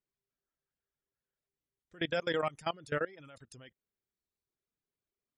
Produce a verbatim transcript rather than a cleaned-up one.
Pretty Deadly are on commentary in an effort to make